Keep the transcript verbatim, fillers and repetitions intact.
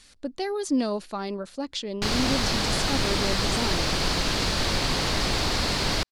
but there was no fine reflection needed to discover their design.